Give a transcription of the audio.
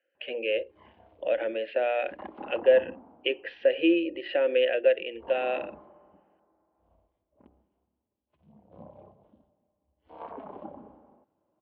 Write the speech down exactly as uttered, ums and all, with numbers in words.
रखेंगे और हमेशा अगर एक सही दिशा में अगर इनका